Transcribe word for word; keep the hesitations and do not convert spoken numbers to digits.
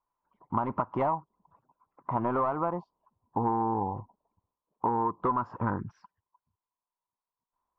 Manny Pacquiao, Canelo Álvarez o, o Thomas Hearns.